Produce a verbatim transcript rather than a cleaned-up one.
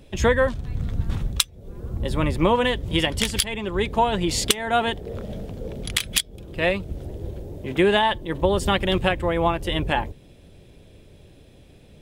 The trigger is when he's moving it, he's anticipating the recoil, he's scared of it. Okay? You do that, your bullet's not going to impact where you want it to impact.